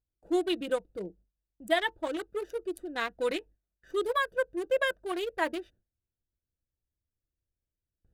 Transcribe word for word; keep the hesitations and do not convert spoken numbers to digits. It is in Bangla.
খুবই বিরক্ত যারা ফলপ্রসূ কিছু না করে শুধুমাত্র প্রতিবাদ করেই তাদের